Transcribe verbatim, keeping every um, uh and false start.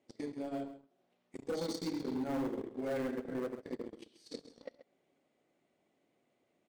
in that it doesn't seem to know where in the periodic table it should sit.